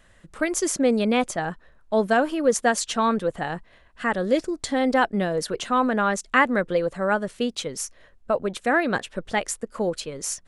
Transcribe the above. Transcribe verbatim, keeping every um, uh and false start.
Princess Mignonetta, although he was thus charmed with her, had a little turned-up nose which harmonized admirably with her other features, but which very much perplexed the courtiers.